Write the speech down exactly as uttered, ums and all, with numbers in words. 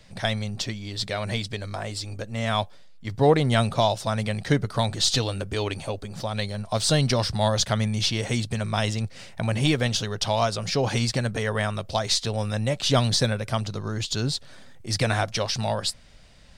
came in two years ago, and he's been amazing. But now you've brought in young Kyle Flanagan. Cooper Cronk is still in the building helping Flanagan. I've seen Josh Morris come in this year. He's been amazing. And when he eventually retires, I'm sure he's going to be around the place still. And the next young centre to come to the Roosters is going to have Josh Morris.